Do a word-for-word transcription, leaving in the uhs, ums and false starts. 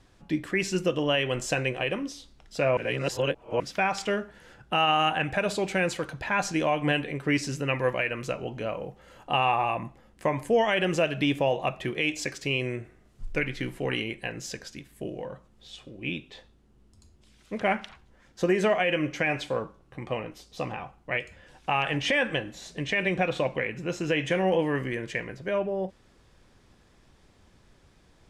decreases the delay when sending items. So this load it faster. Uh, and pedestal transfer capacity augment increases the number of items that will go. Um, from four items at a default up to eight, sixteen, thirty-two, forty-eight, and sixty-four. Sweet. Okay. So these are item transfer components somehow, right? Uh, enchantments, enchanting pedestal upgrades. This is a general overview of enchantments available.